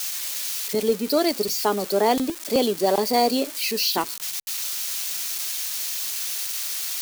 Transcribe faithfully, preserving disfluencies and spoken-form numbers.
Per l'editore Tristano Torelli realizza la serie Sciuscià.